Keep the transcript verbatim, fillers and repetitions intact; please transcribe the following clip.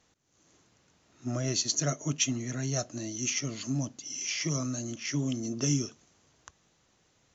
моя сестра очень вероятная еще жмот еще она ничего не дает